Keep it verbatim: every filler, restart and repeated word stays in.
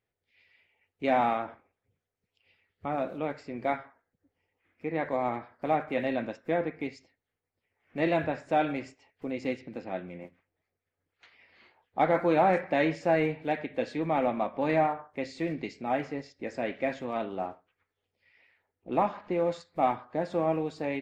Ja ma loeksin ka kirjakoha Galatia neljandast peatükist, neljandast salmist kuni seitsmenda salmini. Aga kui aeg täis sai, läkitas Jumal oma poja, kes sündis naisest ja sai käsu alla. Lahti ostma käsualuseid